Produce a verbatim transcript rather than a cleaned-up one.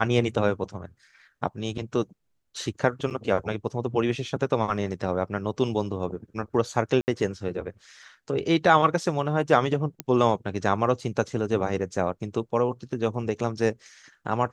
মানিয়ে নিতে হবে প্রথমে। আপনি কিন্তু শিক্ষার জন্য কি আপনাকে প্রথমত পরিবেশের সাথে তো মানিয়ে নিতে হবে, আপনার নতুন বন্ধু হবে, আপনার পুরো সার্কেলটাই চেঞ্জ হয়ে যাবে। তো এইটা আমার কাছে মনে হয় যে আমি যখন বললাম আপনাকে যে আমারও চিন্তা ছিল যে বাইরে যাওয়ার, কিন্তু পরবর্তীতে যখন দেখলাম যে আমার